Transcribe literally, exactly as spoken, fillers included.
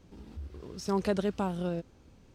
c'est encadré par... Euh,